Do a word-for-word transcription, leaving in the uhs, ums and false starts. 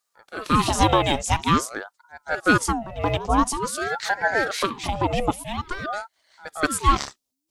זה מעניין, זה גז. בעצם מניפולציה מסוימת, שמניעים אפילו את הצליח.